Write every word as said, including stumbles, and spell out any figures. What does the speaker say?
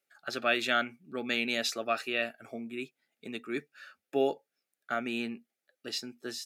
Azerbaijan, Romania, Slovakia, and Hungary in the group. But I mean, listen, there's